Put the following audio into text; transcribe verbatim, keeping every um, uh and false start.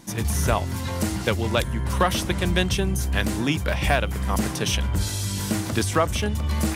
itself that will let you crush the conventions and leap ahead of the competition. Disruption